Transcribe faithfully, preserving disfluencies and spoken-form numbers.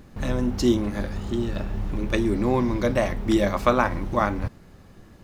ให้มันจริงเหรอเฮียมึงไปอยู่นู่นมึงก็แดกเบียร์กับฝรั่งทุกวัน